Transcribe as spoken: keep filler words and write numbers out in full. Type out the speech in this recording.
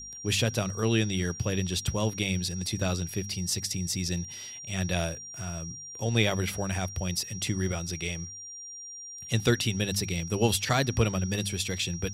was shut down early in the year, played in just twelve games in the two thousand fifteen sixteen season, and uh, um, only averaged four and a half points and two rebounds a game in thirteen minutes a game. The Wolves tried to put him on a minutes restriction, but